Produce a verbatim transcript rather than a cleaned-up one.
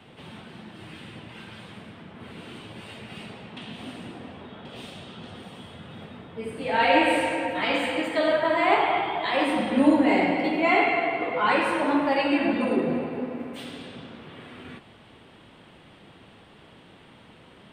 इसकी eyes eyes किस colour का है? आइज ब्लू है, ठीक है। तो आइज को हम करेंगे ब्लू।